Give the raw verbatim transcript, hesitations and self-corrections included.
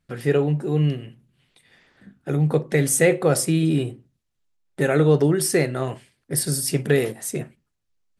Prefiero un, un- algún cóctel seco así, pero algo dulce, no. Eso es siempre así.